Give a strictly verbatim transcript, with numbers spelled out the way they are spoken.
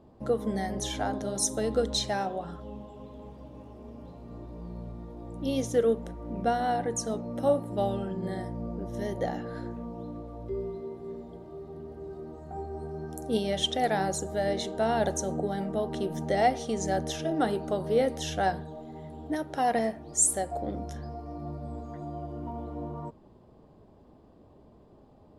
wnętrza, do swojego ciała. I zrób bardzo powolny wydech. I jeszcze raz weź bardzo głęboki wdech i zatrzymaj powietrze na parę sekund.